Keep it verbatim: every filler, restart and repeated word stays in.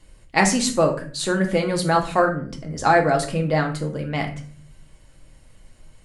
As he spoke, Sir Nathaniel's mouth hardened and his eyebrows came down till they met.